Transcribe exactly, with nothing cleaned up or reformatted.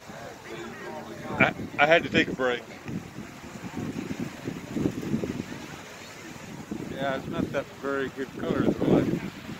I, I had to take a break. Yeah, it's not that very good color though.